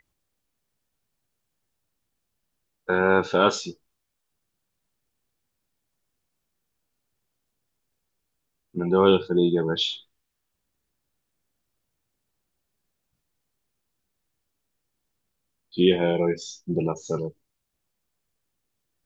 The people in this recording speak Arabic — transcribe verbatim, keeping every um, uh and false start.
آه، في آسيا. من دول الخليج يا باشا. فيها يا ريس، الحمد لله على السلامة.